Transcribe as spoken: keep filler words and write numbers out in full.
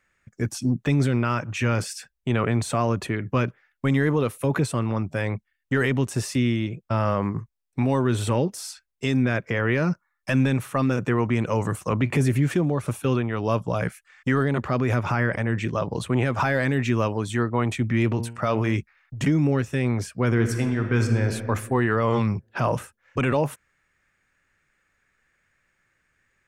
It's things are not just, you know, in solitude, but when you're able to focus on one thing, you're able to see um, more results in that area. And then from that, there will be an overflow, because if you feel more fulfilled in your love life, you're going to probably have higher energy levels. When you have higher energy levels, you're going to be able to probably do more things, whether it's in your business or for your own health. But it all